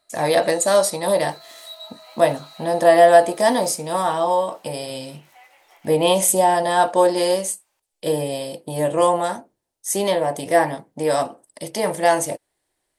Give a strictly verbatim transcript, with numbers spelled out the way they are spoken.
había pensado, si no era, bueno, no entraré al Vaticano y si no hago eh, Venecia, Nápoles eh, y Roma sin el Vaticano. Digo, estoy en Francia.